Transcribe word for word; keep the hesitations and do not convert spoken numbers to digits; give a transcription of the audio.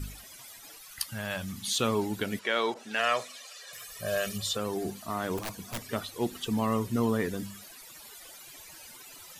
Um, so we're going to go now. Um, so I will have the podcast up tomorrow, no later than